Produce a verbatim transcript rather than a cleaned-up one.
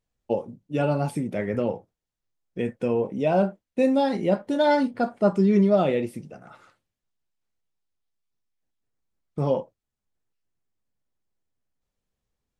をやらなすぎたけど、えっと、やってない、やってないかったというにはやりすぎたな。そ